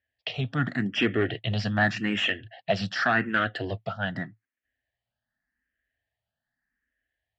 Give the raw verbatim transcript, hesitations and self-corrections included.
capered and gibbered in his imagination as he tried not to look behind him.